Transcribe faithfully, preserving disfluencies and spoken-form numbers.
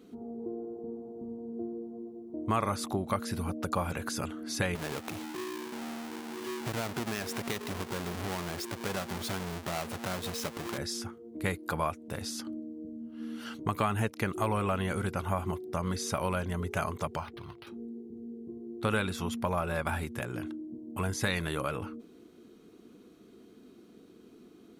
Marraskuu kaksituhattakahdeksan, Seinäjoki. Herään pimeästä ketjuhotellin huoneesta pedatun sängyn päältä täysissä pukeissa, keikkavaatteissa. Makaan hetken aloillani ja yritän hahmottaa, missä olen ja mitä on tapahtunut. Todellisuus palailee vähitellen. Olen Seinäjoella.